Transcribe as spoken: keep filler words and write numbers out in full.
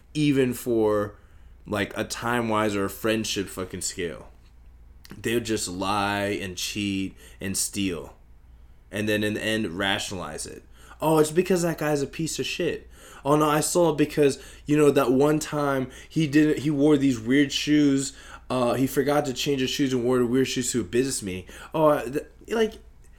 even for like a time-wise or a friendship fucking scale. They would just lie and cheat and steal. And then in the end, rationalize it. Oh, it's because that guy's a piece of shit. Oh no, I stole it because, you know, that one time he didn't, he wore these weird shoes. Uh, he forgot to change his shoes and wore weird shoes to a business meeting. Oh, th- like,